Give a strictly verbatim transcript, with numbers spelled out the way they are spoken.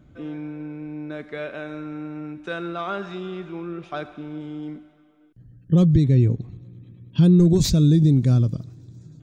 إنك أنت العزيز الحكيم. ربي قيو هنغو سلدين قالدا